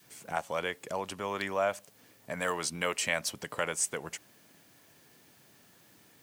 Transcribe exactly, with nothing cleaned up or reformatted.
athletic eligibility left, and there was no chance with the credits that were